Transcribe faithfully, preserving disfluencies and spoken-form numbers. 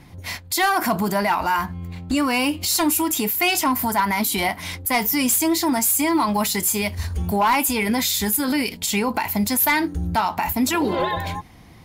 这可不得了了，因为圣书体非常复杂难学，在最兴盛的新王国时期，古埃及人的识字率只有百分之三到百分之五。